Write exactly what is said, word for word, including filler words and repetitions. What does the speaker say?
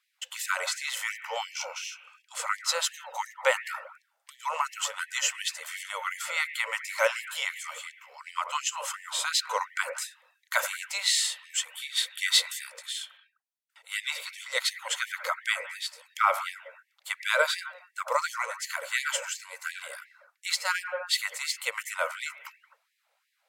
ο κιθαριστής βιρτουόζος, ο Φραντσέσκο Κορπέτα, που μπορούμε να το συναντήσουμε στη βιβλιογραφία και με τη γαλλική εκδοχή του ονόματος του Φραντσέσκο Κορπέτ, καθηγητής μουσικής και συνθέτης. Γεννήθηκε το χίλια εξακόσια δεκαπέντε στην Πάβια και πέρασε τα πρώτα χρόνια της καριέρας του στην Ιταλία. Ύστερα σχετίστηκε με την αυλή του.